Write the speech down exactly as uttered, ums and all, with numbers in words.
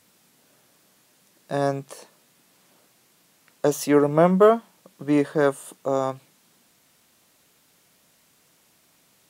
And as you remember, we have uh,